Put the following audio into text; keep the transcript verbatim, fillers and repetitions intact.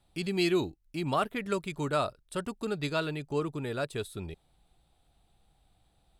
ఇది మీరు ఈ మార్కెట్లోకి కూడా చటుక్కున దిగాలని కోరుకునేలా చేస్తుంది.